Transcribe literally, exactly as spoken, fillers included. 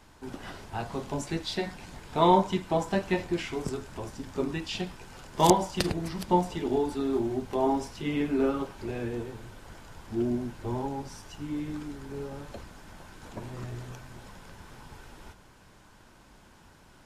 À quoi pensent les Tchèques quand ils pensent à quelque chose? Pensent-ils comme des Tchèques? Pensent-ils rouge ou pensent-ils rose? Où pensent-ils leur plaie? Où pensent-ils leur plaie?